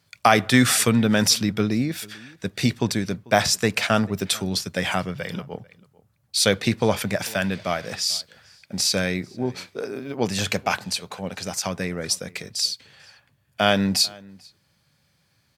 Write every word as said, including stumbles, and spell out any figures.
I do fundamentally believe that people do the best they can with the tools that they have available. So people often get offended by this and say, well, uh, well, they just get backed into a corner because that's how they raise their kids. And